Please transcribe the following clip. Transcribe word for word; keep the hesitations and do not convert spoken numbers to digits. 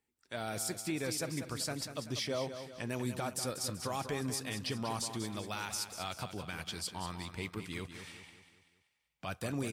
Uh, sixty to seventy percent of the show, and then we got so, some drop-ins and Jim Ross doing the last uh, couple of matches on the pay-per-view. But then we